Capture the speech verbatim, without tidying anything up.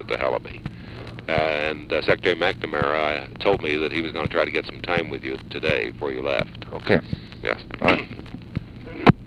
to hell of me. Uh, and uh, Secretary McNamara uh, told me that he was going to try to get some time with you today before you left. Okay. Yes. All right.